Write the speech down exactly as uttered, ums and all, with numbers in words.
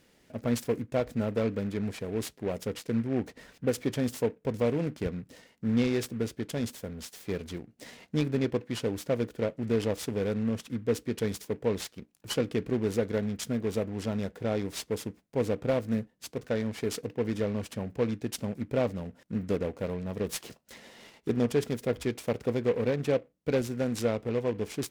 a państwo i tak nadal będzie musiało spłacać ten dług. Bezpieczeństwo pod warunkiem nie jest bezpieczeństwem, stwierdził. Nigdy nie podpiszę ustawy, która uderza w suwerenność i bezpieczeństwo Polski. Wszelkie próby zagranicznego zadłużania kraju w sposób pozaprawny spotkają się z odpowiedzialnością polityczną i prawną, dodał Karol Nawrocki. Jednocześnie w trakcie czwartkowego orędzia prezydent zaapelował do wszystkich